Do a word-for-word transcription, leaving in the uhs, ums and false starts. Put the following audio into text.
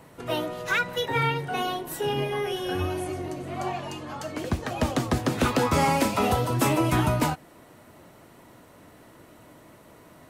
Happy birthday to you. Happy birthday to you.